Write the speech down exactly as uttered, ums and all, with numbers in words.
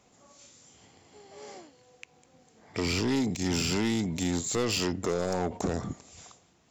жиги жиги зажигалка